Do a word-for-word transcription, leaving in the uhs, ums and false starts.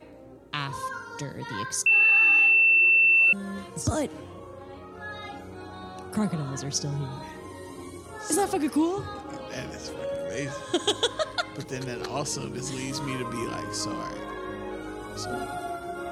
after the ex- But crocodiles are still here. Isn't that fucking cool? That is fucking amazing. But then that also just leads me to be like, sorry. So